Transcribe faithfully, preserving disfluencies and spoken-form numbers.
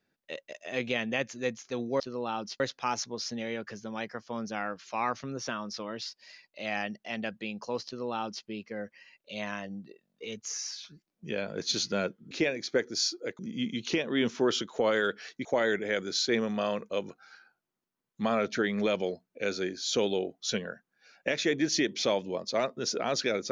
again, that's that's the worst of the loud, worst possible scenario, because the microphones are far from the sound source and end up being close to the loudspeaker, and it's yeah, it's just not. You can't expect this. You, you can't reinforce a choir. You choir to have the same amount of monitoring level as a solo singer. Actually, I did see it solved once. Honestly, God, it's